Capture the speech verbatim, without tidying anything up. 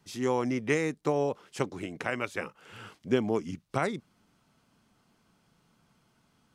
使用に冷凍食品買いますやん。でもいっぱい